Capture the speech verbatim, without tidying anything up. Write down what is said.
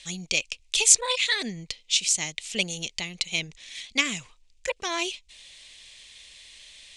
"I'm Dick. Kiss my hand," she said, flinging it down to him. "Now, goodbye."